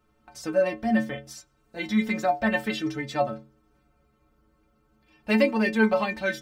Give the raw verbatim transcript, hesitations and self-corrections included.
So they're benefits. They do things that are beneficial to each other. They think what they're doing behind closed